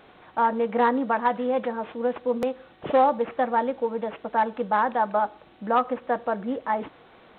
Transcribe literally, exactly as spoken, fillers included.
निगरानी बढ़ा दी है, जहां सूरजपुर में सौ बिस्तर वाले कोविड अस्पताल के बाद अब ब्लॉक स्तर पर भी आई